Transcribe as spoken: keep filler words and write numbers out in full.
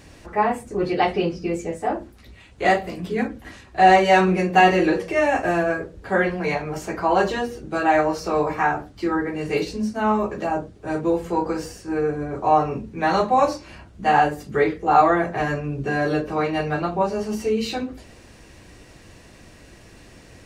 Would you like to introduce yourself? Yeah, thank you. Uh, yeah, I'm Gintare Lutke. Uh, currently I'm a psychologist, but I also have two organizations now that uh, both focus uh, on menopause. That's Break Flower and the Lithuanian Menopause Association.